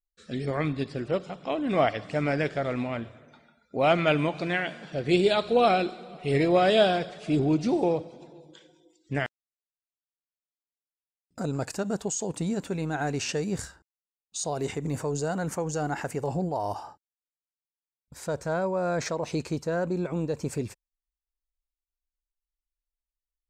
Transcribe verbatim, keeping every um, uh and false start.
اللي هو عمدة الفقه قول واحد كما ذكر المؤلف. وأما المقنع ففيه أقوال، فيه روايات، فيه وجوه. نعم. المكتبة الصوتية لمعالي الشيخ صالح بن فوزان الفوزان حفظه الله. فتاوى شرح كتاب العمدة في الفقه.